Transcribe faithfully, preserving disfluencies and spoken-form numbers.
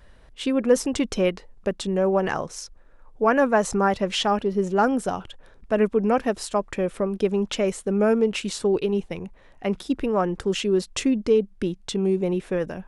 She would listen to Ted, but to no one else. One of us might have shouted his lungs out, but it would not have stopped her from giving chase the moment she saw anything, and keeping on till she was too dead beat to move any further.